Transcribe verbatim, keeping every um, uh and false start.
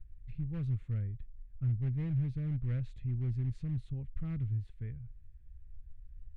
He was afraid, and within his own breast he was in some sort proud of his fear.